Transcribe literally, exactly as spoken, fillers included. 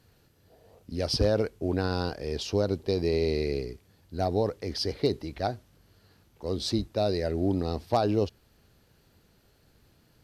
y hacer una eh, suerte de labor exegética con cita de algunos fallos